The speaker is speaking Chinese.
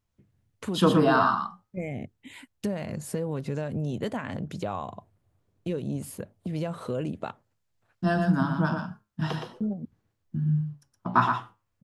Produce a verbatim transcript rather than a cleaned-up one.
不受不了。对对，所以我觉得你的答案比较有意思，也比较合理吧。那有可能是吧？哎，嗯，嗯，好吧。